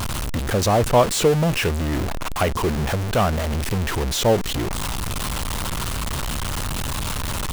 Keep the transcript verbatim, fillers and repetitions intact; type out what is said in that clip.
Because I thought so much of you, I couldn't have done anything to insult you.